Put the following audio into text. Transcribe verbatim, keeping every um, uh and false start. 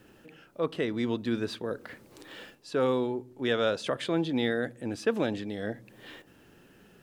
Okay, we will do this work. So we have a structural engineer and a civil engineer.